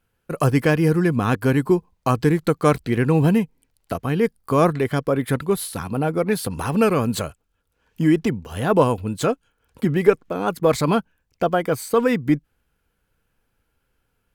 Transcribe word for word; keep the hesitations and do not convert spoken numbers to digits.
र अधिकारीहरूले माग गरेको अतिरिक्त कर तिरेनौँ भने तपाईँले कर लेखापरीक्षणको सामना गर्ने सम्भावना रहन्छ। यो यति भयावह हुन्छ कि विगत पाँच वर्षमा तपाईँका सबै वित्